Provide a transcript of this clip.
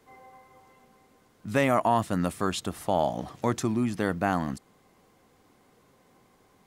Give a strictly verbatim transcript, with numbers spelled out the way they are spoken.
They are often the first to fall or to lose their balance.